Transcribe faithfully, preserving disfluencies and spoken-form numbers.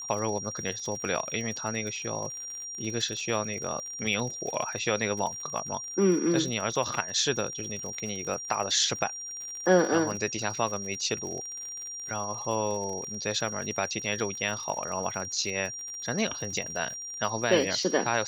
烤肉我们肯定是做不了，因为它那个需要，一个是需要那个明火，还需要那个网格嘛。嗯嗯。但是你要是做韩式的，就是那种给你一个大的石板，嗯嗯，然后你在底下放个煤气炉，然后你在上面你把这件肉腌好，然后往上煎，像那样很简单。然后外面它还有